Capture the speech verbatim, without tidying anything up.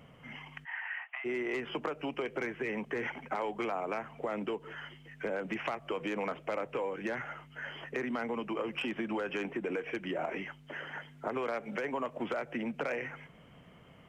e soprattutto è presente a Oglala quando eh, di fatto avviene una sparatoria e rimangono due, uccisi due agenti dell'F B I. Allora vengono accusati in tre